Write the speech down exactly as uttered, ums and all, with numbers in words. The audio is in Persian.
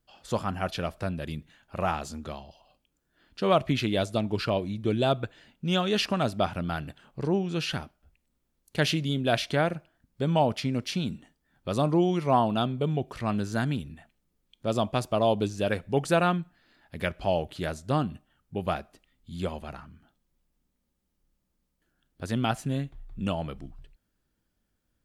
سخن هرچه رفتن در این رزمگاه. چو بر پیش یزدان گشایی دو لب، نیایش کن از بهر من روز و شب. کشیدیم لشکر به ماچین و چین، و از آن روی رانم به مکران زمین. و از آن پس بر آب زره بگذرم، اگر پاک یزدان بود یاورم. پس این متن نامه بود.